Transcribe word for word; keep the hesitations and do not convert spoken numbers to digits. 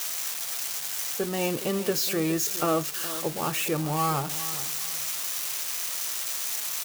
the main industries of Awashimaura.